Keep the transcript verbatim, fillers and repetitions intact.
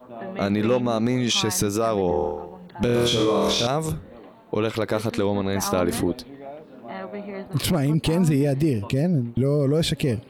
אני לא מאמין שסזארו עכשיו הולך לקחת לרומן ריינס את האליפות. תשמע, אם כן זה יהיה אדיר, כן? לא אשקר.